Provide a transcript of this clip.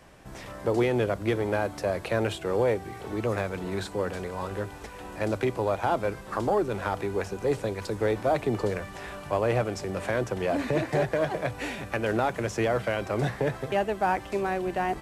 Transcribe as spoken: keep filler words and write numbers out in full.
But we ended up giving that uh, canister away because we don't have any use for it any longer. And the people that have it are more than happy with it. They think it's a great vacuum cleaner. Well, they haven't seen the Phantom yet. And they're not going to see our Phantom. The other vacuum I would